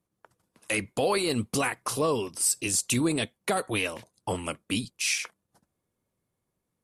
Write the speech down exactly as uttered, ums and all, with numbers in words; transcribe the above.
A boy in black clothes is doing a cartwheel on the beach.